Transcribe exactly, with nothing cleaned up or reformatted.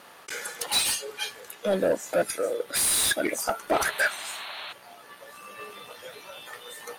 Hello perros, aloha park.